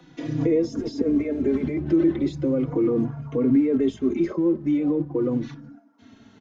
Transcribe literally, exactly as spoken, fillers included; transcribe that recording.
Es descendiente directo de Cristóbal Colón, por vía de su hijo Diego Colón.